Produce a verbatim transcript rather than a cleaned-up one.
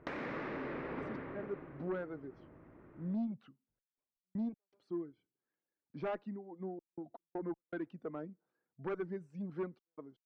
Essa merda bué de vezes. Minto. Minto às pessoas. Já aqui no, no, no, no meu aqui também, bué de vezes invento merdas.